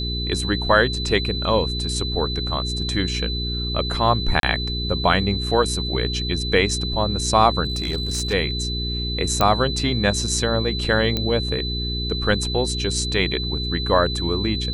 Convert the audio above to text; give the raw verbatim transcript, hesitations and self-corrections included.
is required to take an oath to support the Constitution, a compact, the binding force of which is based upon the sovereignty of the states, a sovereignty necessarily carrying with it the principles just stated with regard to allegiance.